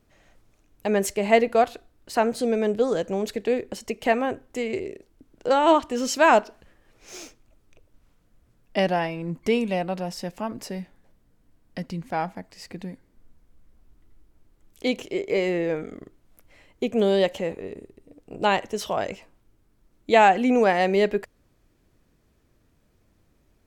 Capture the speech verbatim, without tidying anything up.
at man skal have det godt, samtidig med, at man ved, at nogen skal dø. Altså, det kan man, det, åh, det er så svært. Er der en del af dig, der ser frem til, at din far faktisk skal dø? Ikke, øh, ikke noget, jeg kan... Øh, nej, det tror jeg ikke. Jeg, lige nu er jeg mere bekymret.